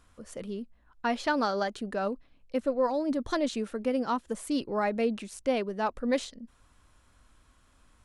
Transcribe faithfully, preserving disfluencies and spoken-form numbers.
said he. "I shall not let you go, if it were only to punish you for getting off the seat where I bade you stay without permission."